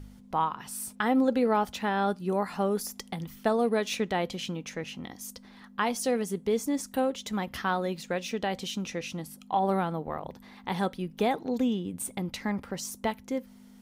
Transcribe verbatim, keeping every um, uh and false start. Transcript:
boss. I'm Libby Rothschild, your host and fellow registered dietitian nutritionist. I serve as a business coach to my colleagues, registered dietitian nutritionists all around the world. I help you get leads and turn prospective